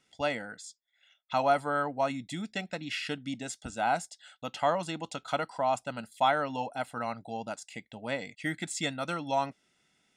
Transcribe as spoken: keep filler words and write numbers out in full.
players. However, while you do think that he should be dispossessed, Lautaro is able to cut across them and fire a low effort on goal that's kicked away. Here you can see another long